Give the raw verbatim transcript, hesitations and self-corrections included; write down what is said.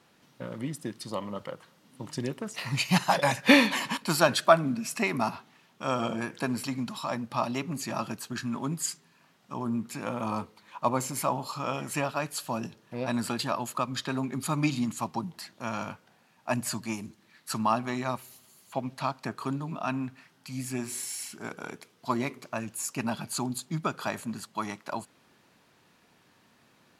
Wie ist die Zusammenarbeit? Funktioniert das? Ja, das ist ein spannendes Thema, äh, denn es liegen doch ein paar Lebensjahre zwischen uns. Und, äh, aber es ist auch äh, sehr reizvoll, ja. eine solche Aufgabenstellung im Familienverbund äh, anzugehen. Zumal wir ja vom Tag der Gründung an dieses äh, Projekt als generationsübergreifendes Projekt auf